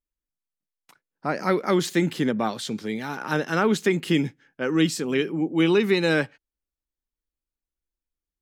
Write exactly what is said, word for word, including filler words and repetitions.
I, I, I was thinking about something, I, and, and I was thinking uh, recently, we live in a